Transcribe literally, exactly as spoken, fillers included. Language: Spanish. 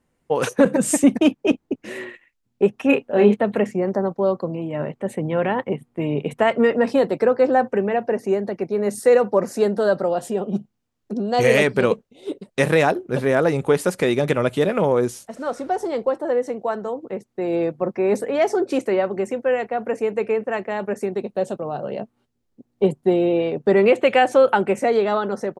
O- Sí, es que hoy esta presidenta no puedo con ella, esta señora, este, está, me- imagínate, creo que es la primera presidenta que tiene cero por ciento de aprobación. Nadie la ¿Qué? quiere. Pero ¿es real? ¿Es real? ¿Hay encuestas que digan que no la quieren o es... Es- No, siempre hacen encuestas de vez en cuando, este, porque es, ya es un chiste ya, porque siempre a cada presidente que entra, a cada presidente que está desaprobado ya. Este, pero en este caso, aunque sea llegado a, no sé,